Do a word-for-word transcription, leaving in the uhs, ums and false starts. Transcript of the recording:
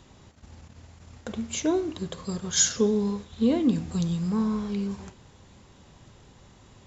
причем тут хорошо я не понимаю